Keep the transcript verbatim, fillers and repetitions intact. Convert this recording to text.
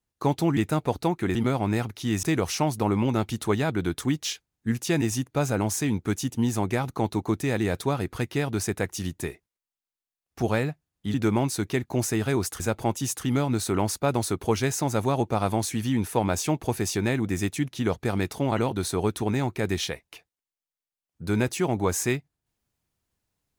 Quand on lui est important que les streamers en herbe qui essaient leur chance dans le monde impitoyable de Twitch, Ultia n'hésite pas à lancer une petite mise en garde quant au côté aléatoire et précaire de cette activité. Pour elle, il demande ce qu'elle conseillerait aux apprentis streamers ne se lancent pas dans ce projet sans avoir auparavant suivi une formation professionnelle ou des études qui leur permettront alors de se retourner en cas d'échec. De nature angoissée,